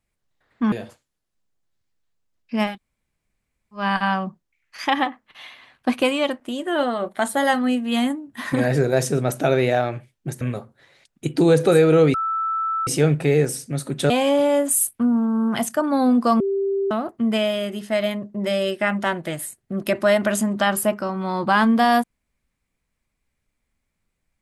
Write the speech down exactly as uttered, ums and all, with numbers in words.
Mm, Ya. claro, wow. Pues qué divertido, pásala muy bien. Gracias, gracias. Más tarde ya me están dando. ¿Y tú esto de Eurovisión qué es? No he escuchado. Es, mm, es como un concurso de diferen- de cantantes que pueden presentarse como bandas